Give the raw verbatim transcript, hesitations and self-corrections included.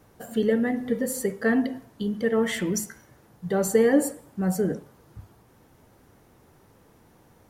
A filament to the second interosseous Dosale's muscle.